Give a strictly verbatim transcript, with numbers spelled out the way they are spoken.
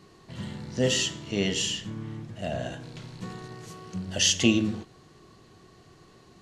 This is uh, a steam